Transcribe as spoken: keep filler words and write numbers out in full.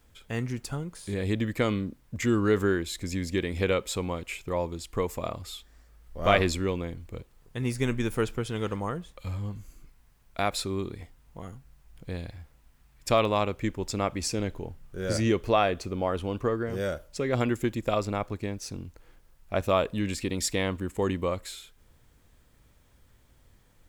Andrew Tunks? Yeah, he had to become Drew Rivers because he was getting hit up so much through all of his profiles wow. by his real name. But and he's going to be the first person to go to Mars? Um, absolutely. Wow. Yeah. He taught a lot of people to not be cynical because yeah. he applied to the Mars One program. Yeah. It's like one hundred fifty thousand applicants, and I thought you're just getting scammed for your forty bucks.